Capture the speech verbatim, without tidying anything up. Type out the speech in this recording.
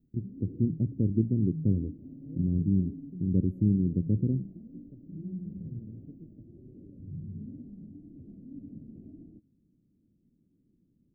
تقييم أكتر جدا للطلبة، المعيدين المدرسين والدكاترة.